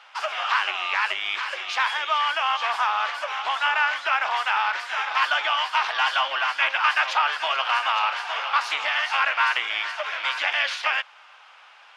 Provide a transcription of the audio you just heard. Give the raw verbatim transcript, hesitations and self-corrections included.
علی علی شه بالا بهر هنر اندر هنر الا یا اهل العالمین انا کلب القمر مسیح ارمنی میگه عشق